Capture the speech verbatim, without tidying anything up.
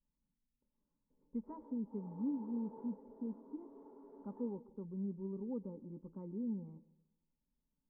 Вписавшиеся в гильдию чуть все те, какого кто бы ни был рода или поколения,